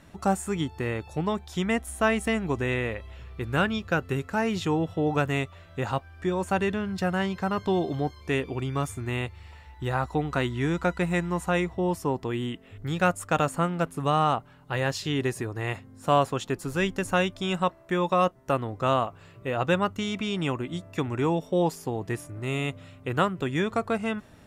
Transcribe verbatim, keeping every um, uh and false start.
かすぎて、この鬼滅祭前後で何かでかい情報がね、発表されるんじゃないかなと思っておりますね。いやー、今回遊郭編の再放送といい、にがつからさんがつは怪しいですよね。さあ、そして続いて最近発表があったのが、えアベマ ティーブイ による一挙無料放送ですね。えなんと遊郭編